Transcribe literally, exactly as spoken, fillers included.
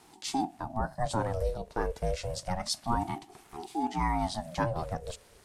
cheap, but workers on illegal plantations get exploited, and huge areas of jungle get destroyed.